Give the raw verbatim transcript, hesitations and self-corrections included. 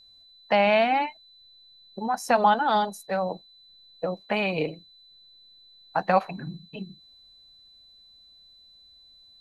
até uma semana antes de eu, de eu ter ele, até o fim.